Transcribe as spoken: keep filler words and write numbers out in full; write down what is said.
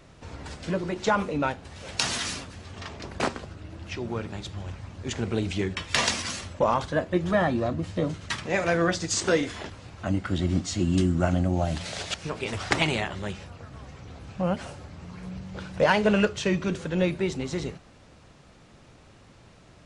You look a bit jumpy, mate. It's your word against mine. Who's going to believe you? What, after that big row you had with Phil? Yeah, well, they've arrested Steve. Only because they didn't see you running away. You're not getting a penny out of me. All right. But it ain't going to look too good for the new business, is it?